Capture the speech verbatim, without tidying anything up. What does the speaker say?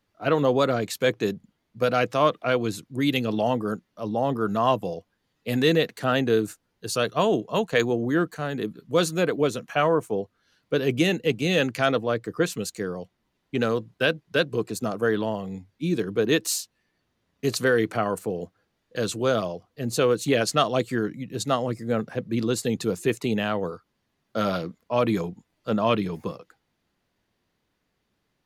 I don't know what I expected, but I thought I was reading a longer a longer novel. And then it kind of, it's like, oh, okay, well, we're kind of, wasn't that it wasn't powerful, but again, again, kind of like A Christmas Carol, you know, that, that book is not very long either, but it's, it's very powerful as well. And so it's, yeah, it's not like you're, it's not like you're going to be listening to a fifteen hour uh, audio, an audio book.